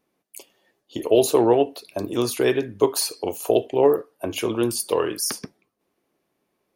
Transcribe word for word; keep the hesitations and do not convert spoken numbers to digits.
He also wrote and illustrated books of folklore and children's stories.